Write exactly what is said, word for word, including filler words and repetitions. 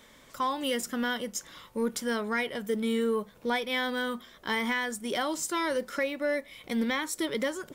column you guys come out, it's to the right of the new light ammo. Uh, it has the L-Star, the Kraber, and the Mastiff. It doesn't